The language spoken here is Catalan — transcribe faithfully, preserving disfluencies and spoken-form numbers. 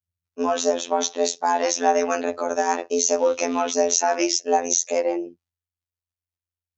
Molts dels vostres pares la deuen recordar i segur que molts dels avis la visqueren.